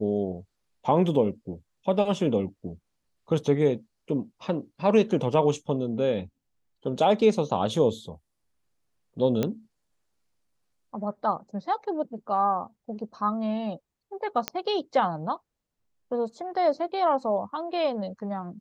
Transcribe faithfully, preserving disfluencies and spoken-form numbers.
넓고, 방도 넓고, 화장실 넓고. 그래서 되게 좀 한, 하루 이틀 더 자고 싶었는데, 좀 짧게 있어서 아쉬웠어. 너는? 아, 맞다. 지금 생각해보니까 거기 방에 침대가 세 개 있지 않았나? 그래서 침대 세 개라서 한 개에는 그냥